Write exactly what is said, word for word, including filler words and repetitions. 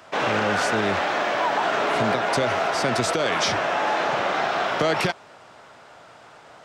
There's the conductor centre stage. Bergkamp.